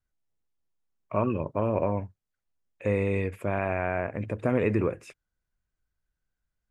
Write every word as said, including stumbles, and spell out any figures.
اه اه اه إيه، فانت بتعمل ايه دلوقتي؟